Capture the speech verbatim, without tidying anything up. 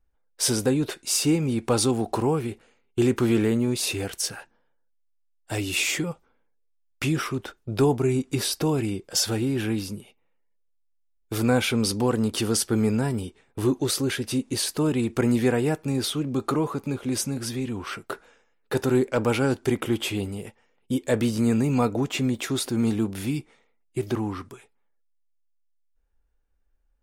создают семьи по зову крови или по велению сердца. А еще пишут добрые истории о своей жизни. В нашем сборнике воспоминаний вы услышите истории про невероятные судьбы крохотных лесных зверюшек, которые обожают приключения и объединены могучими чувствами любви и дружбы.